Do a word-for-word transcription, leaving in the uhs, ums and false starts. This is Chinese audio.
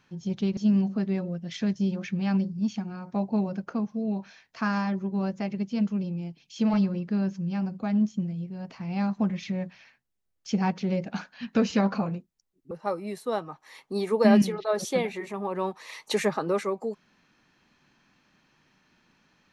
以及这个性会对我的设计有什么样的影响啊？包括我的客户，他如果在这个建筑里面希望有一个怎么样的观景的一个台呀，或者是其他之类的，都需要考虑。还有预算嘛，你如果要进嗯，入到是的是的。现实生活中，就是很多时候顾